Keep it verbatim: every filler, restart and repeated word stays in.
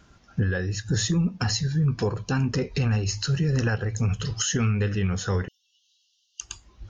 La discusión ha sido importante en la historia de la reconstrucción del dinosaurio.